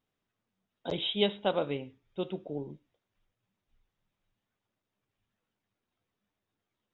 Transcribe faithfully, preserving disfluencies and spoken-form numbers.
Així estava bé, tot ocult.